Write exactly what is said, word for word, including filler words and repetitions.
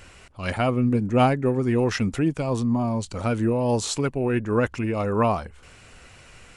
I haven't been dragged over the ocean three thousand miles to have you all slip away directly I arrive.